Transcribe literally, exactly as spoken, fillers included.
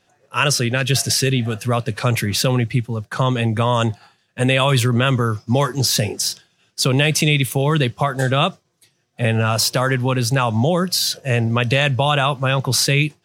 honestly, not just the city, but throughout the country. So many people have come and gone, and they always remember Morton Saints. So in nineteen eighty-four, they partnered up and uh, started what is now Mort's. And my dad bought out my Uncle Sate